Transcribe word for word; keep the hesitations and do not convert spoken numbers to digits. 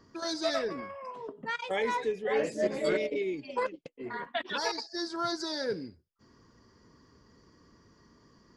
risen. Christ is risen. Christ is risen.